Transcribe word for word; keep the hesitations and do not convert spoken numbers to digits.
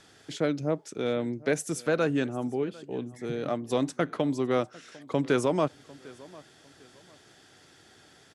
Geschaltet habt. Ähm, bestes Wetter hier in Hamburg und äh, am Sonntag kommt sogar kommt der Sommer.